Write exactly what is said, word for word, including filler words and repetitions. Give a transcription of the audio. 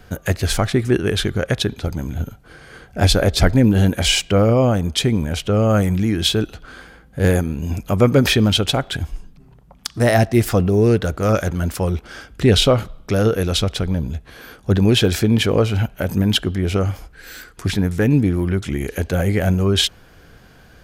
at jeg faktisk ikke ved, hvad jeg skal gøre af den taknemmelighed. Altså, at taknemmeligheden er større end tingene, er større end livet selv. Øhm, og hvem, hvem siger man så tak til? Hvad er det for noget, der gør, at man får, bliver så glad eller så taknemmelig? Og det modsatte findes jo også, at mennesker bliver så fuldstændig vanvittigt ulykkelige, at der ikke er noget